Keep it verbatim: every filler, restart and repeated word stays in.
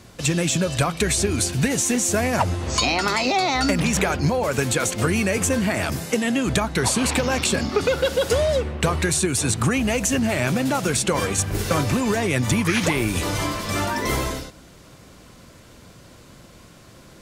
Imagination of Doctor Seuss, this is Sam. Sam I am. And he's got more than just green eggs and ham in a new Doctor Seuss collection. Doctor Seuss's Green Eggs and Ham and Other Stories on Blu-ray and D V D.